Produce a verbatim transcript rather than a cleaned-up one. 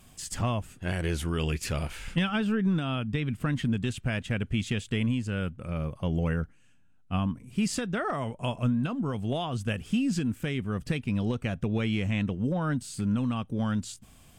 It's tough. That is really tough. Yeah, I was reading uh, David French in the Dispatch had a piece yesterday, and he's a a, a lawyer. Um, he said there are a, a number of laws that he's in favor of taking a look at, the way you handle warrants and no-knock warrants,